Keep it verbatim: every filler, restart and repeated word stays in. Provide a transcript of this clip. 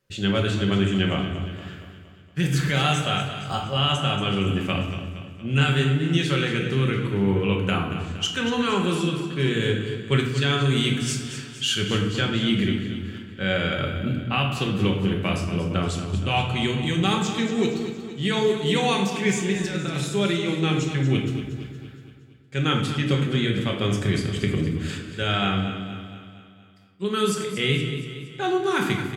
Cineva de cineva de cineva. Pentru că asta, la asta am ajuns de fapt. N-avea nici o legătură cu lockdown. Și când lumea a văzut că politicianul X și politicianul Y uh, absolut loc nu le pasă de lockdown. Dacă eu, eu n-am știut. Eu, eu am scris legea, dar sorry, eu n-am știut. Că n-am citit-o, că eu de fapt am scris-o. Știi cum zic? Dar lumea a zis că, ei, dar nu nafic.